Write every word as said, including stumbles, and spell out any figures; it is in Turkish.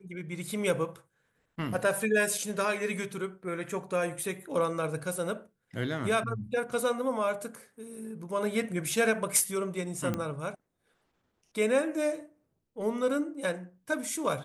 gibi birikim yapıp Hı. hatta freelance işini daha ileri götürüp böyle çok daha yüksek oranlarda kazanıp Öyle mi? ya Hı. ben bir şeyler kazandım ama artık e, bu bana yetmiyor. Bir şeyler yapmak istiyorum diyen Hı. insanlar var. Genelde onların yani tabii şu var.